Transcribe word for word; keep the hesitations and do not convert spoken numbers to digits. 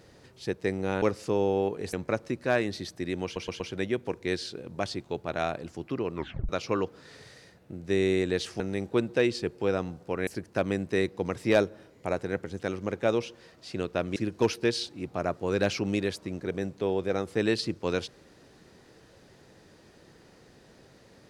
se tenga esfuerzo en práctica e insistiremos en ello porque es básico para el futuro. No se trata solo del esfuerzo en cuenta y se puedan poner estrictamente comercial para tener presencia en los mercados, sino también reducir costes y para poder asumir este incremento de aranceles y poder